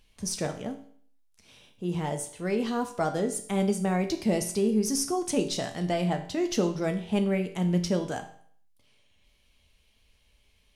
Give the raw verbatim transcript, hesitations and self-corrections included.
Australia. He has three half-brothers and is married to Kirsty, who's a school teacher, and they have two children, Henry and Matilda.